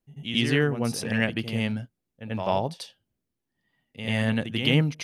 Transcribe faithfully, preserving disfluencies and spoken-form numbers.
easier once the internet became involved. And the game